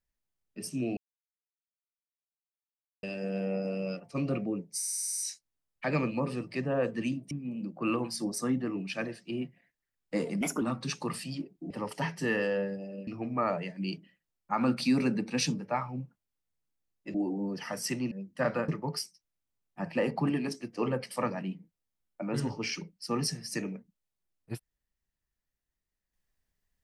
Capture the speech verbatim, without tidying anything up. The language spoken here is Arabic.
اسمه ثاندر بولتس، حاجه من مارفل كده، دريم تيم كلهم سوسايدل ومش عارف ايه. آه، الناس كلها بتشكر فيه. انت لو فتحت آه، ان هم يعني عمل كيور الدبريشن بتاعهم وتحسني بتاع ده بوكس، هتلاقي كل الناس بتقول لك اتفرج عليه. انا لازم امم اخشه، بس هو لسه في السينما.